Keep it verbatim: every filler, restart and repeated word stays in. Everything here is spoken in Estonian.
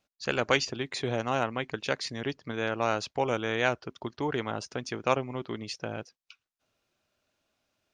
Selle paistel üks-ühe najal Michael Jacksoni rütmide ja lajas pooleli jäetud kultuurimajas tantsivad armunud unistajad.